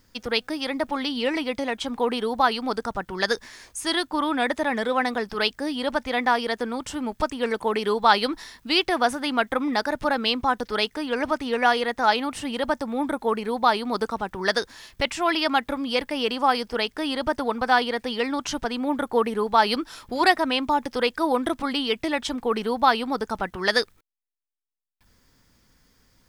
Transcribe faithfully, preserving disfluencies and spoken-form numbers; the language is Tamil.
துறைக்கு இரண்டு புள்ளி ஏழு எட்டு லட்சம் கோடி ரூபாயும் ஒதுக்கப்பட்டுள்ளது. சிறு குறு நடுத்தர நிறுவனங்கள் துறைக்கு இருபத்தி இரண்டாயிரத்து நூற்று முப்பத்தி ஏழு கோடி ரூபாயும், வீட்டு வசதி மற்றும் நகர்ப்புற மேம்பாட்டுத் துறைக்கு எழுபத்தி ஏழாயிரத்து ஐநூற்று இருபத்தி மூன்று கோடி ரூபாயும் ஒதுக்கப்பட்டுள்ளது. பெட்ரோலிய மற்றும் இயற்கை எரிவாயு துறைக்கு இருபத்தி ஒன்பதாயிரத்து எழுநூற்று பதிமூன்று கோடி ரூபாயும், ஊரக மேம்பாட்டுத் துறைக்கு ஒன்று புள்ளி எட்டு லட்சம் கோடி ரூபாயும் ஒதுக்கப்பட்டுள்ளது.